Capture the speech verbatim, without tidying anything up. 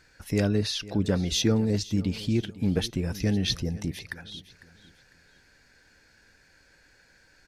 espaciales cuya misión es dirigir investigaciones científicas.